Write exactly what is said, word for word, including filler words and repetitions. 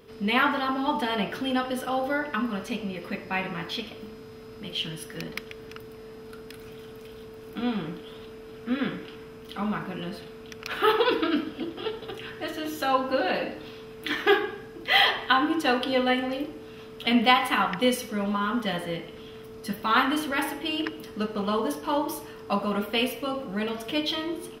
Now that I'm all done and cleanup is over, I'm gonna take me a quick bite of my chicken. Make sure it's good. Mmm. Mmm. Oh my goodness. This is so good. I'm Utopia Langley, and that's how this real mom does it. To find this recipe, look below this post or go to Facebook, Reynolds Kitchens.